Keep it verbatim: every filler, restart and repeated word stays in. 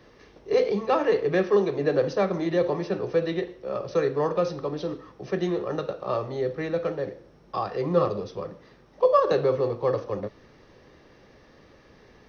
ඒ ಹಿಂಗಾರೆ ಬೇಫುಳುಂಗೆ ಮಿದೆನ Vishakha media commission ಉಫೆದಿಗೆ ಸಾರಿ broadcasting commission ಉಫೆದಿಂಗ್ ಅಂಡತ ಮಿ April ಕಂಡೆ ಆ ಎಂಗಾರು ದೋಸ್ವಾನಿ ಕೊಮಾದ ಬೇಫುಳುಂಗೆ code of conduct